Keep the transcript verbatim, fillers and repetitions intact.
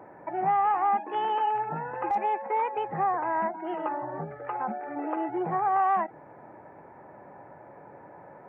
दिखा के अपने ही हाथ